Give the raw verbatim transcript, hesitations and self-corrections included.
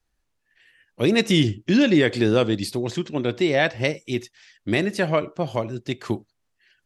Og en af de yderligere glæder ved de store slutrunder, det er at have et managerhold på holdet punktum d k.